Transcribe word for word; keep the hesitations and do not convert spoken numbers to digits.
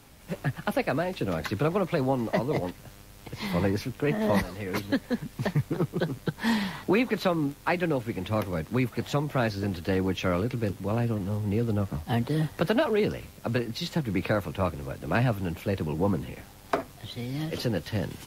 I think I might, you know, actually, but I'm going to play one other one. It's funny, it's great fun in here, isn't it? We've got some, I don't know if we can talk about it. We've got some prizes in today which are a little bit, well, I don't know, near the knuckle. Aren't they? But they're not really. But you just have to be careful talking about them. I have an inflatable woman here. I see that. It's in a tin.